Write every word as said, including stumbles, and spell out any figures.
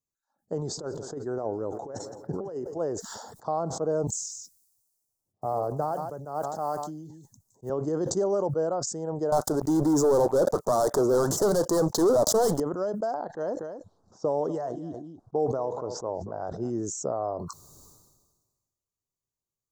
And you start to figure it out real quick, the way he plays. Confidence, uh, not but not cocky. He'll give it to you a little bit. I've seen him get after the D Bs a little bit, but probably because they were giving it to him too. That's right, give it right back, right? Right. So, yeah, he, Bo Belquist, though, Matt, he's... Um,